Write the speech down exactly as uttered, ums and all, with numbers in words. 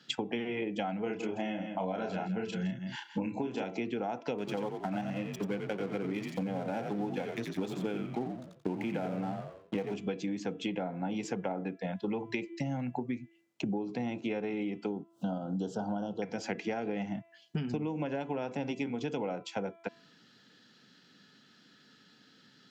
छोटे जानवर जो हैं, आवारा जानवर जो हैं, उनको जाके जो रात का बचा हुआ खाना है, सुबह तक अगर वेस्ट होने वाला है तो वो जाके सुबह-सुबह उनको रोटी डालना या कुछ बची हुई सब्जी डालना, ये सब डाल देते हैं। तो लोग देखते हैं उनको भी कि बोलते हैं कि अरे ये तो जैसा हमारे यहाँ कहते हैं सठिया गए हैं, तो लोग मजाक उड़ाते हैं, लेकिन मुझे तो बड़ा अच्छा लगता है।